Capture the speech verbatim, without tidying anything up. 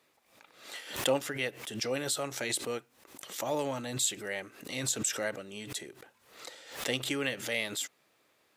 Don't forget to join us on Facebook, follow on Instagram, and subscribe on YouTube. Thank you in advance